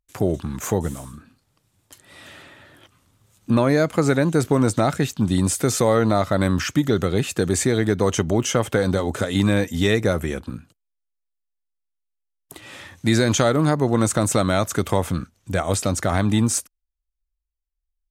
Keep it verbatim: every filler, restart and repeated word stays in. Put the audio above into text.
Proben vorgenommen. Neuer Präsident des Bundesnachrichtendienstes soll nach einem Spiegelbericht der bisherige deutsche Botschafter in der Ukraine Jäger werden. Diese Entscheidung habe Bundeskanzler Merz getroffen. Der Auslandsgeheimdienst